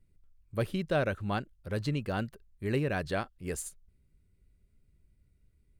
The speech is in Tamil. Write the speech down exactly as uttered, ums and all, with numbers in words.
வஹீதா ரஹ்மான், ரஜினிகாந்த், இளையராஜா, எஸ்.